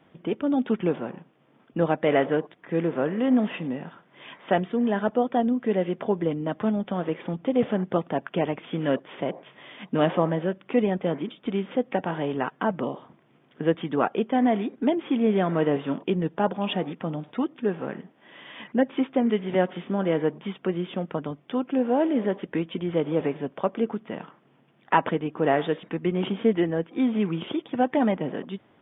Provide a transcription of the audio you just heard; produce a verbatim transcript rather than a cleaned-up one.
pendant tout le vol. Nous rappelle Azote que le vol, le non-fumeur. Samsung la rapporte à nous que l'avait problème n'a point longtemps avec son téléphone portable Galaxy Note sept. Nous informe Azote que les interdits d'utiliser cet appareil-là à bord. Zoti doit éteindre Ali, même s'il est en mode avion, et ne pas brancher Ali pendant tout le vol. Notre système de divertissement est à votre disposition pendant tout le vol et Zoti peut utiliser Ali avec votre propre écouteur. Après décollage, Zoti peut bénéficier de notre Easy Wi-Fi qui va permettre à Zoti